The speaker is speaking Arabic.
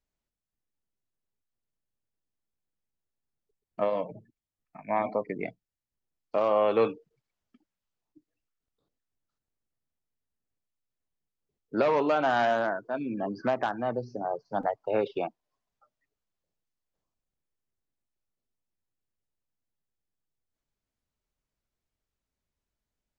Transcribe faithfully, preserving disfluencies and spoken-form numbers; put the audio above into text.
اه، ما اعتقد يعني. اه، لول. لا والله انا فاهم يعني، سمعت عنها بس ما بس ما لعبتهاش يعني.